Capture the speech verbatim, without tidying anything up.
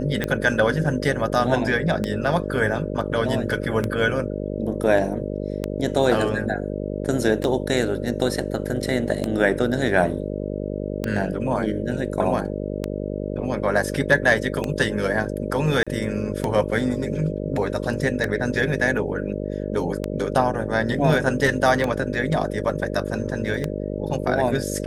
Nhìn nó còn cân đối chứ thân trên mà to, Đúng thân rồi, dưới nhỏ nhìn nó mắc cười lắm, mặc đồ đúng nhìn rồi, cực kỳ buồn cười luôn. buồn cười lắm. Như tôi thật ra Ừ, là thân dưới tôi ok rồi nhưng tôi sẽ tập thân trên tại người tôi nó hơi gầy. ừ, Đấy, đúng rồi, nhìn nó hơi đúng rồi, cò. đúng rồi, gọi là skip leg day chứ cũng tùy người ha. Có người thì phù hợp với những buổi tập thân trên tại vì thân dưới người ta đủ đủ đủ to rồi, và Đúng những rồi, người thân trên to nhưng mà thân dưới nhỏ thì vẫn phải tập thân thân dưới, cũng không đúng phải là rồi. cứ